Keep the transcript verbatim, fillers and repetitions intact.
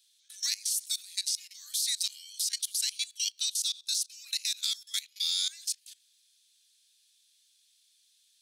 grace through his mercy. The old saints would say, he woke us up this morning in our right minds.